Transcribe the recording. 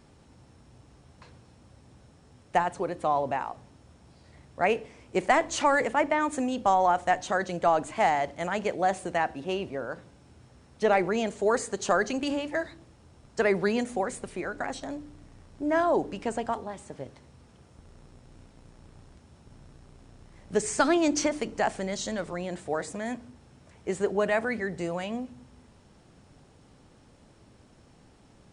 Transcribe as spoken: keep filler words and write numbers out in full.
That's what it's all about, right? If that char- if I bounce a meatball off that charging dog's head and I get less of that behavior, did I reinforce the charging behavior? Did I reinforce the fear aggression? No, because I got less of it. The scientific definition of reinforcement is that whatever you're doing